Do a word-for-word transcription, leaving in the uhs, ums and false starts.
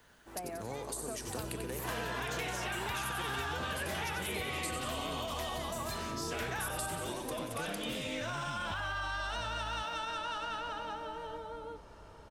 هو اصلا مش متاكد ان هي